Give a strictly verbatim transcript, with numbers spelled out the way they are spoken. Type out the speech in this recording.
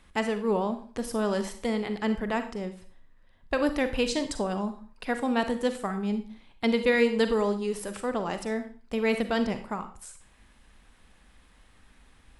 As a rule, the soil is thin and unproductive, but with their patient toil, careful methods of farming, and a very liberal use of fertilizer, they raise abundant crops.